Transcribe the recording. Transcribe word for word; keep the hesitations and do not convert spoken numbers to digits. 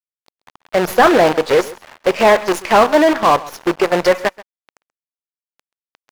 In some languages, the characters Calvin and Hobbes were given different